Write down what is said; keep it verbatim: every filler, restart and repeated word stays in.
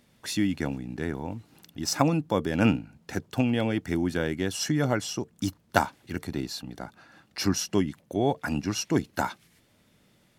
시의 경우인데요. 이 상훈법에는 대통령의 배우자에게 수여할 수 있다 이렇게 되어 있습니다. 줄 수도 있고 안 줄 수도 있다.